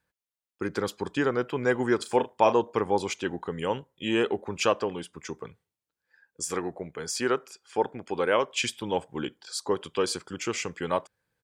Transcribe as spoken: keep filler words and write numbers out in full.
При транспортирането неговият форт пада от превозващия го камион и е окончателно изпочупен. За да го компенсират, Форд му подаряват чисто нов болид, с който той се включва в шампионат.